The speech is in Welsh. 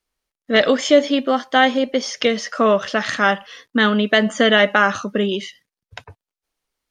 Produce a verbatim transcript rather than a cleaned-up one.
Fe wthiodd hi blodau hebiscus coch llachar mewn i bentyrrau bach o bridd.